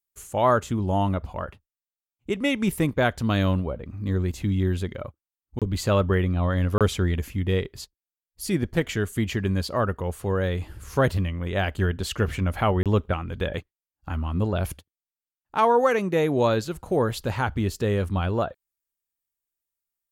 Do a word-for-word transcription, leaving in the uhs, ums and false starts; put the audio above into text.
far too long apart. It made me think back to my own wedding, nearly two years ago. We'll be celebrating our anniversary in a few days. See the picture featured in this article for a frighteningly accurate description of how we looked on the day. I'm on the left. Our wedding day was, of course, the happiest day of my life.